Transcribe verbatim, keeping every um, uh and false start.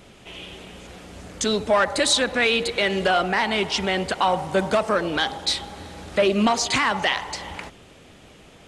To participate in the management of the government. They must have that.